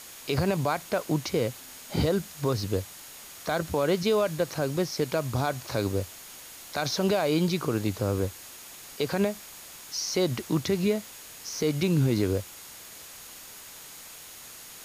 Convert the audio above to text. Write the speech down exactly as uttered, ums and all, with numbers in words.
এখানে বারটা উঠে হেল্প বসবে, তারপরে যে ওয়ার্ডটা থাকবে সেটা ভার্ব থাকবে, তার সঙ্গে আইএনজি করে দিতে হবে। এখানে সেড উঠে গিয়ে শেডিং হয়ে যাবে।